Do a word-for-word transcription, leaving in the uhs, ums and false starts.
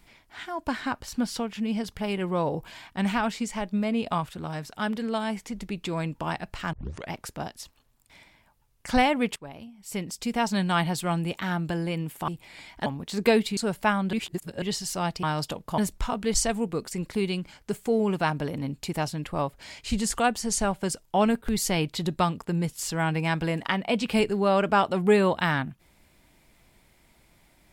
how perhaps misogyny has played a role and how she's had many afterlives, I'm delighted to be joined by a panel of experts. Claire Ridgway, since two thousand nine, has run the Anne Boleyn Fund, which is a go-to sort of founder of Religious Society Files dot com, and has published several books, including The Fall of Anne Boleyn in two thousand twelve. She describes herself as on a crusade to debunk the myths surrounding Anne Boleyn and educate the world about the real Anne.